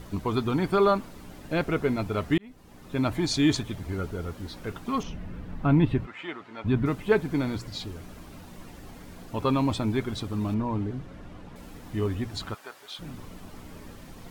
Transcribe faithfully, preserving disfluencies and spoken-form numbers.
Πως δεν τον ήθελαν, έπρεπε να ντραπεί και να αφήσει ήσυχη τη θυγατέρα της, εκτός αν είχε του χείρου την αδιαντροπιά και την αναισθησία. Όταν όμως αντίκρισε τον Μανώλη, η οργή της κατέπεσε.